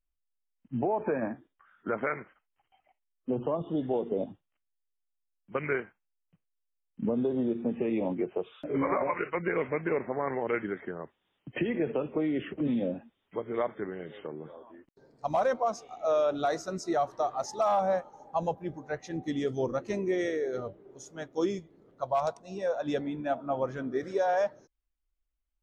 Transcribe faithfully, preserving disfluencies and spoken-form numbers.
बहुत हैं licence licence भी बहुत हैं, बंदे बंदे भी जितने चाहिए होंगे सर। मतलब बंदे और बंदे और सामान वो रेडी रखें आप। ठीक है सर, कोई इशू नहीं है, बस रास्ते में है इंशाल्लाह। हमारे पास लाइसेंस याफ्ता असलहा है, हम अपनी प्रोटेक्शन के लिए वो रखेंगे, उसमें कोई कबाहत नहीं है। अली अमीन ने अपना वर्जन दे दिया है।